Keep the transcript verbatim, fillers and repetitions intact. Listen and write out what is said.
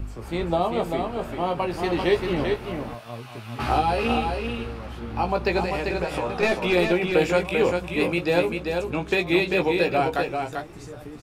Assim não, meu filho. Não, meu filho. Não vai aparecer de jeito nenhum. Aí, aí a manteiga derrete. Tem aqui ainda, eu empresto aqui, ó. Me deram, não peguei, eu vou pegar.